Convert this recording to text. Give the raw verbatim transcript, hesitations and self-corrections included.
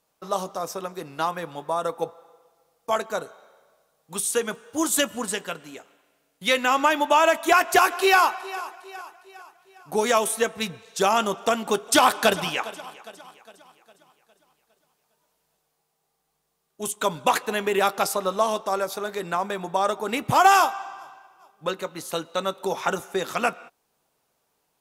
अल्लाह ताला वसल्लम के नाम मुबारक को पढ़कर गुस्से में पुरसे पुरसे कर दिया। ये नामा मुबारक क्या चाक किया, गोया उसने अपनी जान और तन को चाक कर दिया। उस कमबख्त ने मेरे आका सल्लल्लाहु अलैहि वसल्लम के नाम मुबारक को नहीं फाड़ा, बल्कि अपनी सल्तनत को हरफ गलत